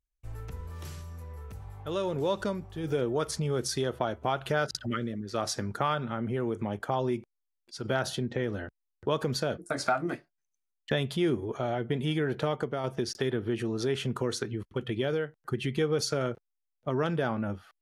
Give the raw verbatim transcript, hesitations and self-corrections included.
Hello and welcome to the What's New at C F I podcast. My name is Asim Khan. I'm here with my colleague, Sebastian Taylor. Welcome, Seb. Thanks for having me. Thank you. Uh, I've been eager to talk about this data visualization course that you've put together. Could you give us a, a rundown of